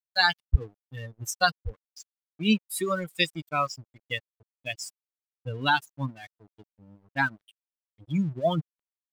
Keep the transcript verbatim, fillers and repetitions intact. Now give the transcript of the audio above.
stack code uh, with stack points. We need two hundred fifty thousand to get the best, the last one that could do more damage. And you want